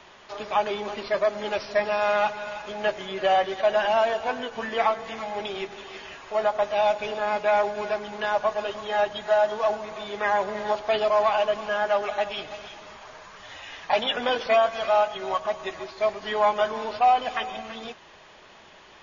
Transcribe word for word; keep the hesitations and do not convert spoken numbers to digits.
تسقط عليهم كسفا من السماء إن في ذلك لآية لكل عبد منيب ولقد آتينا داود منا فضلا يا جبال أوبي معه والطير وألنا له الحديد أن اعمل سابغات وقدر بالسرد وعملوا صالحا إني